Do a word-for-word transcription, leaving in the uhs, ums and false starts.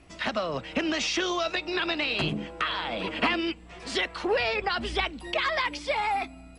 Pebble in the shoe of ignominy. I am the Queen of the Galaxy!